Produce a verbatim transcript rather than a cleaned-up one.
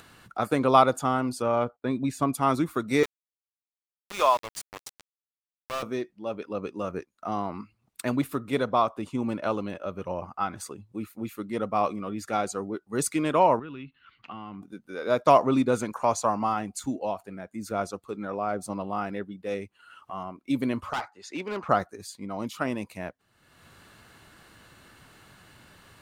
I think a lot of times, uh, I think we sometimes we forget. We all love it, love it, love it, love it. Um, and we forget about the human element of it all. Honestly, we we forget about, you know, these guys are w- risking it all. Really, um, th- th- that thought really doesn't cross our mind too often. That these guys are putting their lives on the line every day, um, even in practice, even in practice. You know, in training camp.